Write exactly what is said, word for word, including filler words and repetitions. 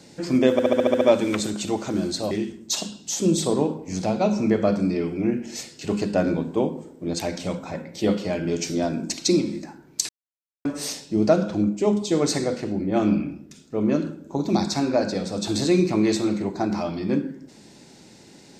분배받은 것을 기록하면서 첫 순서로 유다가 분배받은 내용을 기록했다는 것도 우리가 잘 기억하, 기억해야 할 매우 중요한 특징입니다. 요단 동쪽 지역을 생각해 보면 그러면 거기도 마찬가지여서 전체적인 경계선을 기록한 다음에는